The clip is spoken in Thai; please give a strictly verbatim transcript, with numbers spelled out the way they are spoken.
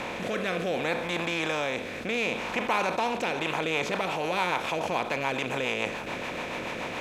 คนอย่างผมเนี่ยยินดีเลยนี่พี่ปาจะต้องจัดริมทะเลใช่ป่ะเพราะว่าเขาขอแต่งงานริมทะเล